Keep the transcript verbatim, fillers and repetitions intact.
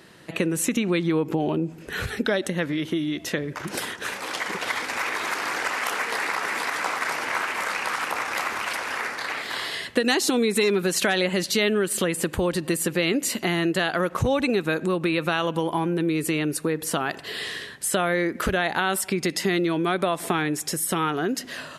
In the city where you were born. Great to have you here, you too. The National Museum of Australia has generously supported this event, and uh, a recording of it will be available on the museum's website. So could I ask you to turn your mobile phones to silent